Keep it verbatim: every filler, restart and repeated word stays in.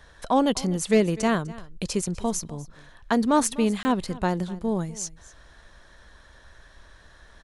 The Oniton is really damp, it is impossible, and must be inhabited by little boys.